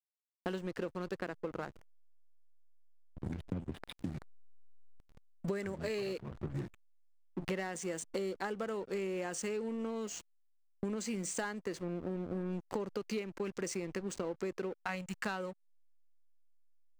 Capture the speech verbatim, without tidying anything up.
a los micrófonos de Caracol Radio. Bueno, eh, gracias. Eh, Álvaro, eh, hace unos, unos instantes, un, un, un corto tiempo, el presidente Gustavo Petro ha indicado